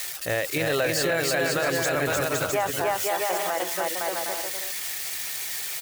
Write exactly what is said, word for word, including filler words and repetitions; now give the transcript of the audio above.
Είναι Λαρισαία, καλημέρα μου.